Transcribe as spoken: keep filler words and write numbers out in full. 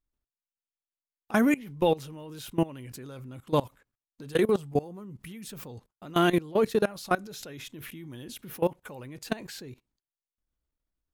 I reached Baltimore this morning at eleven o'clock. The day was warm and beautiful, and I loitered outside the station a few minutes before calling a taxi.